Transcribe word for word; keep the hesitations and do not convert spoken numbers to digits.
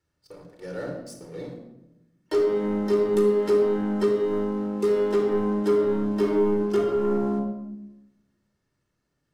So together, slowly.